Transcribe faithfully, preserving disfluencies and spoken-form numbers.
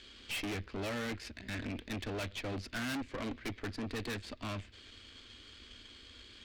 Shia clerics and intellectuals and from representatives of